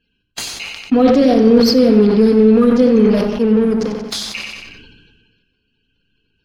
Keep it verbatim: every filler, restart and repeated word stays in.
Moja ya nusu ya milioni moja ni laki moja.